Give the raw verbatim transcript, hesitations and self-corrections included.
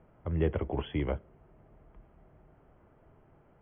amb lletra cursiva.